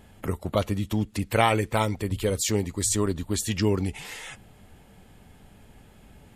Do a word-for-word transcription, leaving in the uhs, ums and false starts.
preoccupate di tutti, tra le tante dichiarazioni di queste ore e di questi giorni.